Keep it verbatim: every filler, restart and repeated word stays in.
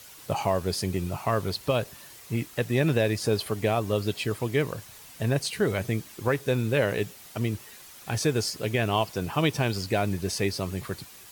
the harvest and getting the harvest. But he, at the end of that, he says, for God loves a cheerful giver. And that's true. I think right then and there, it, I mean, I say this again often, how many times does God need to say something for it to,